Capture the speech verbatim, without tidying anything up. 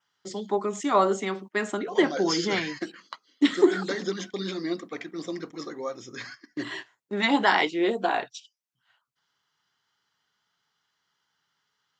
Eu sou um pouco ansiosa, assim, eu fico pensando, e o Não, mas depois, gente? você tem dez anos de planejamento, pra que pensar no depois agora? Você Verdade, verdade.